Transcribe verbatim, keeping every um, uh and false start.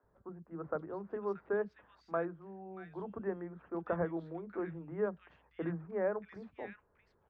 positiva, sabe? Eu não sei você, mas o grupo de amigos que eu carrego muito hoje em dia, eles vieram principalmente